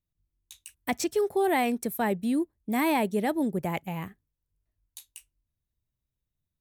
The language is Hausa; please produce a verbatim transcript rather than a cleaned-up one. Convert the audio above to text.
A cikin korayen tufa biyu, na yagi rabin guda ɗaya.